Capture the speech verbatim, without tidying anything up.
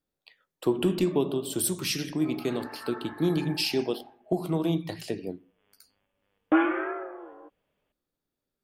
Төвдүүдийг бодвол сүсэг бишрэлгүй гэдгээ нотолдог тэдний нэгэн жишээ бол Хөх нуурын тахилга юм.